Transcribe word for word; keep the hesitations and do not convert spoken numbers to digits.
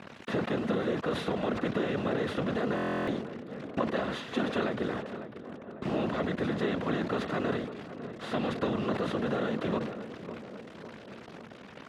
ସତ୍ୟେନ୍ଦ୍ର ଏକ ସମର୍ପିତ ଏମ୍ଆର୍ଆଇ ସୁବିଧା ନାହିଁ। ମୋତେ ଆଶ୍ଚର୍ଯ୍ୟ ଲାଗିଲା। ମୁଁ ଭାବିଥିଲି ଯେ ଏଭଳି ଏକ ସ୍ଥାନରେ ସମସ୍ତ ଉନ୍ନତ ସୁବିଧା ରହିଥିବ।